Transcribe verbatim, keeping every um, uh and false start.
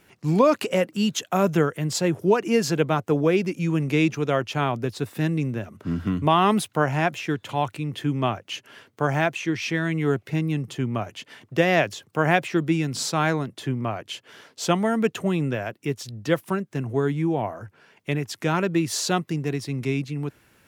Look at each other and say, what is it about the way that you engage with our child that's offending them? Mm-hmm. Moms, perhaps you're talking too much. Perhaps you're sharing your opinion too much. Dads, perhaps you're being silent too much. Somewhere in between that, it's different than where you are, and it's got to be something that is engaging with